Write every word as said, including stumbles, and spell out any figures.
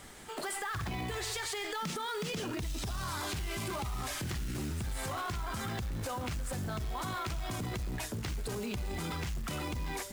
Presta te chercher dans ton lit. N'oublie pas chez toi. Ce soir, dans ce satin noir, ton lit.